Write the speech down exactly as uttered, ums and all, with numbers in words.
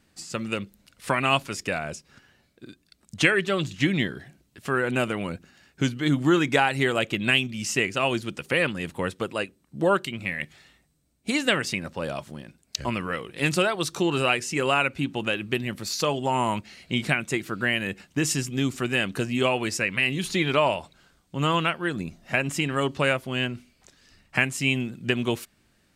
some of the front office guys. Jerry Jones Junior for another one, who's who really got here like in ninety-six, always with the family, of course, but like working here. He's never seen a playoff win yeah. on the road. And so that was cool to like see a lot of people that have been here for so long and you kind of take for granted this is new for them because you always say, man, you've seen it all. Well, no, not really. Hadn't seen a road playoff win. Hadn't seen them go